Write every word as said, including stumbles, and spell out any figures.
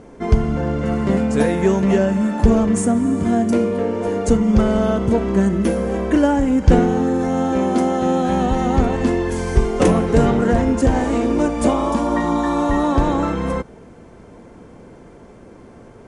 จะโยงใยความสัมพันธ์จนมาพบกันใกล้ตาต่อเติมแรงใจเมื่อท้อ